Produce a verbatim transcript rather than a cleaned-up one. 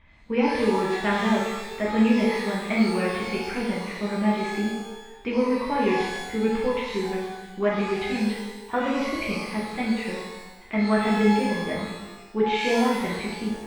We afterwards found out that when eunuchs went anywhere to take presents for Her Majesty, they were required to report to her, when they returned, how the recipient had thanked her, and what had been given them, which she allowed them to keep.